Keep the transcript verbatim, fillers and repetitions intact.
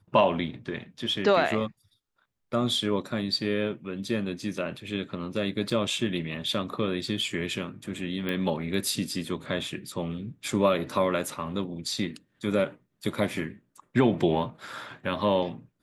暴力，对，就是比如对，说，当时我看一些文件的记载，就是可能在一个教室里面上课的一些学生，就是因为某一个契机就开始从书包里掏出来藏的武器，就在就开始肉搏，然后